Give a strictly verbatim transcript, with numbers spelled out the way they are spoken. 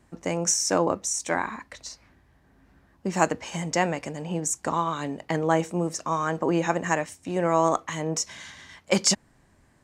Something so abstract. We've had the pandemic and then he was gone and life moves on, but we haven't had a funeral and it just